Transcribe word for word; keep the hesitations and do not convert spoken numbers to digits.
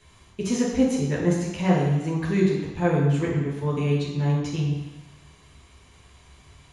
It is a pity that Mister Kelly has included the poems written before the age of nineteen.